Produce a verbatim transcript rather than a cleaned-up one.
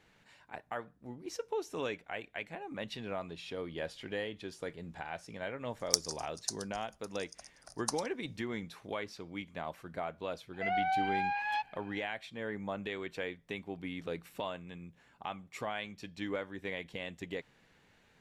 I, are were we supposed to like? I, I kind of mentioned it on the show yesterday, just like in passing, and I don't know if I was allowed to or not. But like, we're going to be doing twice a week now for God Bless. We're going to be doing a reactionary Monday, which I think will be like fun, and I'm trying to do everything I can to get